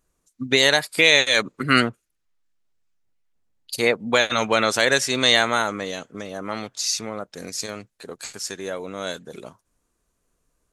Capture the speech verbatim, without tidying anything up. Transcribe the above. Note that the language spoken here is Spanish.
Vieras que, que bueno, Buenos Aires sí me llama, me llama, me llama muchísimo la atención. Creo que sería uno de, de los